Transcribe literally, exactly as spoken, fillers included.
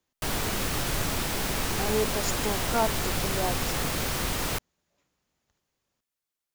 а это что карты блять